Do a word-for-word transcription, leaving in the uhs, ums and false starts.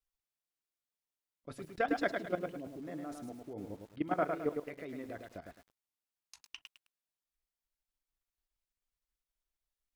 Osiptal cha kidwani tunapone nas mokwongo, gima ariyo eka ine daktari.